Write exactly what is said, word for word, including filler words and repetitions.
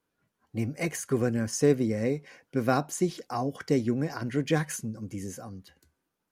Neben Ex-Gouverneur Sevier bewarb sich auch der junge Andrew Jackson um dieses Amt.